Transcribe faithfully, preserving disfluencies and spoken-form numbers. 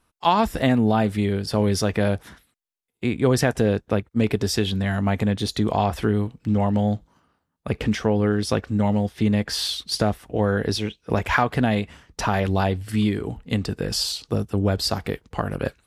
auth and live view is always like a, you always have to like make a decision there. Am I going to just do auth through normal like controllers, like normal Phoenix stuff? Or is there like, how can I tie live view into this, the, the WebSocket part of it?